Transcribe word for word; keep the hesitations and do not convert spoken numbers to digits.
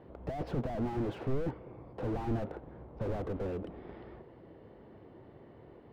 That's what that line is for, to line up the lugger blade.